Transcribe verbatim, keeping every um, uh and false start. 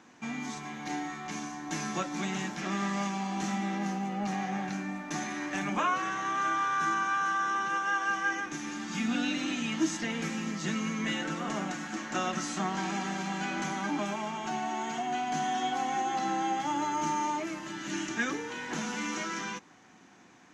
what went wrong and why you leave the stage in the middle of a song. Ooh.